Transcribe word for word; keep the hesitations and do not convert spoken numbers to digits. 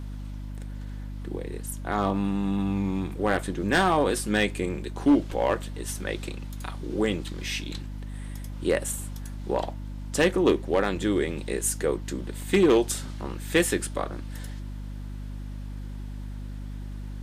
the way it is. Um, what I have to do now is making the cool part is making a wind machine. Yes, well, take a look. What I'm doing is go to the field on physics button,